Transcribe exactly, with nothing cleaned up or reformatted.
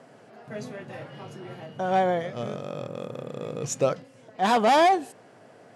First word that pops in your head. Uh, wait, wait. Uh, stuck. It has legs?